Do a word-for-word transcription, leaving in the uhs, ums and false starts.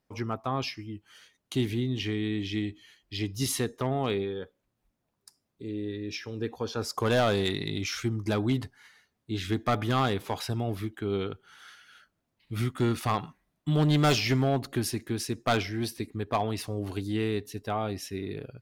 du matin, je suis Kevin, j'ai j'ai j'ai dix-sept ans et et je suis en décrochage scolaire et, et je fume de la weed et je vais pas bien et forcément vu que vu que enfin mon image du monde que c'est que c'est pas juste et que mes parents ils sont ouvriers, et cetera et c'est